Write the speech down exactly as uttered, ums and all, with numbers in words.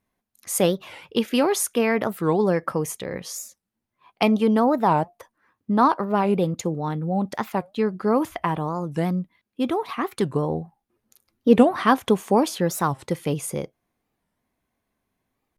Say, if you're scared of roller coasters and you know that not riding to one won't affect your growth at all, then you don't have to go. You don't have to force yourself to face it.